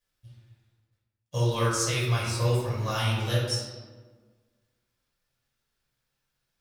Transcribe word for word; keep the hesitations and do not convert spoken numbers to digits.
O Lord, save my soul from lying lips.